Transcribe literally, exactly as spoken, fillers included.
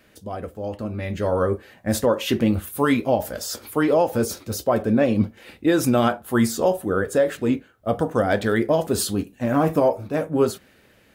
by default on Manjaro and start shipping free Office. Free Office, despite the name, is not free software. It's actually a proprietary Office suite. And I thought that was